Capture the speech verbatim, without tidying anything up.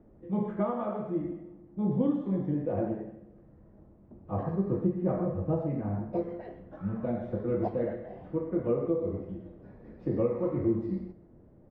ମୁଁ କ୍ଷମା ମାଗୁଛି ମୁଁ ଭୁଲ ଶୁଣିଥିଲି ତାହେଲେ ଆପଣଙ୍କ ପ୍ରତିକ୍ରିୟା ଆପଣ ହତାଶ ହେଇନାହାନ୍ତି ମୁଁ ତାଙ୍କ କ୍ଷେତ୍ରରେ ଗୋଟାଏ ଛୋଟ ଗଳ୍ପ କହିଥିଲି ସେ ଗଳ୍ପଟି ହେଉଛି